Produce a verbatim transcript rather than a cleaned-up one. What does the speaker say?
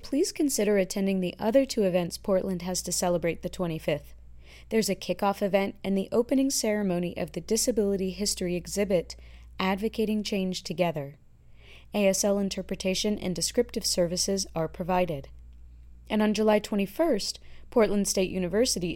please consider attending the other two events Portland has to celebrate the twenty-fifth. There's a kickoff event and the opening ceremony of the Disability History exhibit, Advocating Change Together. A S L interpretation and descriptive services are provided. And on July twenty-first, Portland State University